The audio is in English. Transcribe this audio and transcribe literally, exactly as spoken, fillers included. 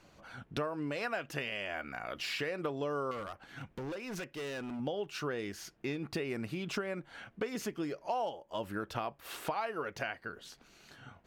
Darmanitan, Chandelure, Blaziken, Moltres, Entei, and Heatran. Basically all of your top fire attackers.